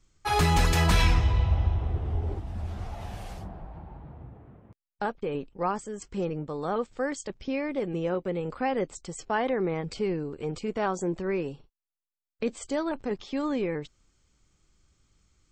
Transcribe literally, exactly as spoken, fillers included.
Update: Ross's painting below first appeared in the opening credits to Spider-Man two in two thousand three. It's still a peculiar